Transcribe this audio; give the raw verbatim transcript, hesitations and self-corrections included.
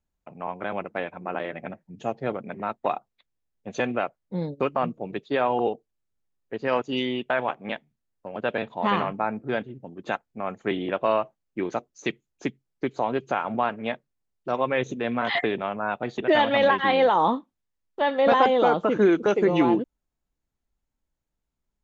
กับน้องก็ได้ว่าไปอยากทำอะไรอะไรกันนะผมชอบเที่ยวแบบนั้นมากกว่าอย่างเช่นแบบอืตัวตอนผมมไปเที่ยวไปเที่ยวที่ไต้หวันเนี่ยผมก็จะไปขอไปนอนค่ะบ้านเพื่อนที่ผมรู้จักนอนฟรีแล้วก็อยู่สักสิบสิบสิบสองสิบสามวันเงี้ยแล้วก็ไม่ได้คิดได้มากตื่นนอนมาก็คิดแล้วเพื่กันว่าทำอะไรอนไม่ไล่ดีเหรอเพื่อนไม่ไล่ก็ก็ก็เหรอสิบก็คือก็คืออยู่ สิบกว่าวัน